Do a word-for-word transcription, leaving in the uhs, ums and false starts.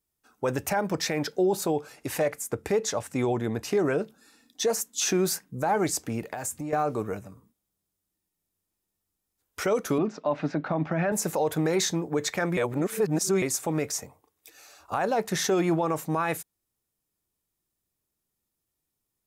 Where the tempo change also affects the pitch of the audio material, just choose Vari-Speed as the algorithm. Pro Tools offers a comprehensive automation which can be used for mixing. I like to show you one of my